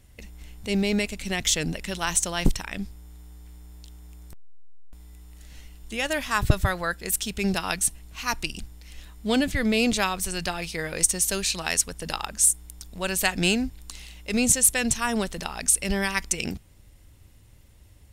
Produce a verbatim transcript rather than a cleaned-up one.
they may make a connection that could last a lifetime. The other half of our work is keeping dogs happy. One of your main jobs as a dog hero is to socialize with the dogs. What does that mean? It means to spend time with the dogs, interacting,